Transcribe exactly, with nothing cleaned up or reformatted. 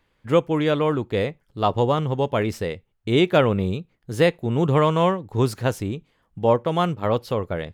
ক্ষুদ্ৰ পৰিয়ালৰ লোকে লাভৱান হ'ব পাৰিছে এই কাৰণেই যে কোনো ধৰণৰ ঘোচ-ঘাচি বৰ্তমান ভাৰত চৰকাৰে